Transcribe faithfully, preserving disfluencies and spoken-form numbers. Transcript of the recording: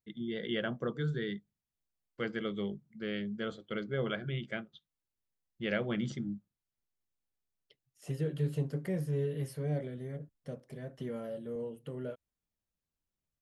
y, y eran propios de, pues, de los, do- de, de los actores de doblaje mexicanos. Y era buenísimo. Sí, yo, yo siento que ese- eso de darle libertad creativa de los dobladores